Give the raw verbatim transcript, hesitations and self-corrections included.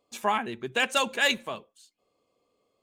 It's Friday, but that's okay, folks.